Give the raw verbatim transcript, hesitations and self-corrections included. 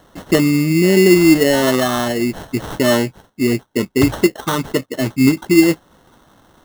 The familiarize discuss is the basic concept of nuclear